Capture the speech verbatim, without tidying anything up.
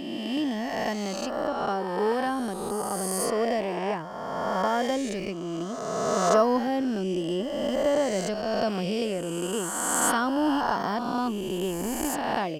ತನ್ನ ಚಿಕ್ಕಪ್ಪ ಗೋರಾ ಮತ್ತು ಅವನ ಸೋದರಳಿಯ ಬಾದಲ್ ಜೊತೆಗೂಡಿ ಜೌಹರ್‌ನೊಂದಿಗೆ ಇತರ ರಜಪೂತ ಮಹಿಳೆಯರೊಂದಿಗೆ ಸಾಮೂಹಿಕ ಆತ್ಮಾಹುತಿಗೆ ರೂಪಿಸುತ್ತಾಳೆ.